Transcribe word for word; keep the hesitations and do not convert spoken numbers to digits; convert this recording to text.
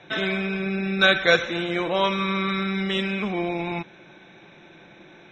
إن كثيرا منهم